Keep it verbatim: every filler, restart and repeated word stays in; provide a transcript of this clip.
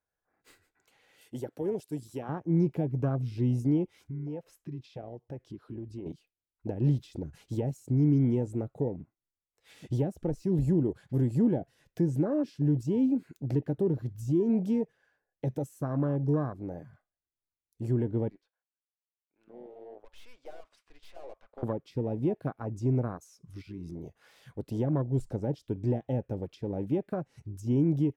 И я понял, что я никогда в жизни не встречал таких людей. Да, лично. Я с ними не знаком. Я спросил Юлю, говорю, Юля, ты знаешь людей, для которых деньги — это самое главное? Юля говорит, ну, вообще я встречала такого человека один раз в жизни. Вот я могу сказать, что для этого человека деньги